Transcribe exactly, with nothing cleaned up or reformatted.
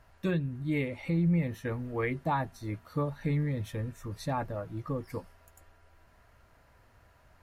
钝叶黑面神为大戟科黑面神属下的一个种。